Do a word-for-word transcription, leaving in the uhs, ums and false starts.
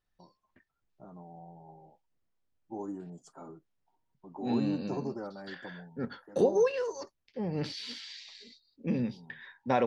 あのー、豪遊に使う。豪遊ってほどではないと思うんだけど。豪遊、うん、うん、なる